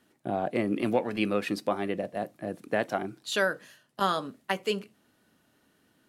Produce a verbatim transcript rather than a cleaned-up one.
uh, and, and what were the emotions behind it at that at that time? Sure. Um, I think